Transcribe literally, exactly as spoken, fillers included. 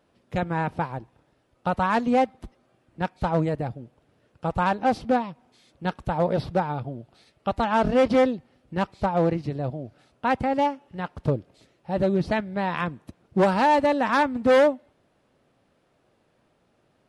كما فعل. قطع اليد نقطع يده، قطع الأصبع نقطع إصبعه، قطع الرجل نقطع رجله، قتل نقتل، هذا يسمى عمد. وهذا العمد